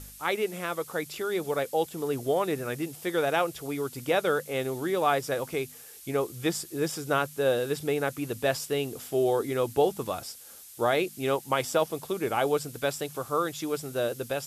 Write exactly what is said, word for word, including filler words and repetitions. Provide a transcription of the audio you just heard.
I didn't have a criteria of what I ultimately wanted, and I didn't figure that out until we were together and realized that, okay, you know, this this is not the this may not be the best thing for, you know, both of us, right? You know, myself included. I wasn't the best thing for her, and she wasn't the, the best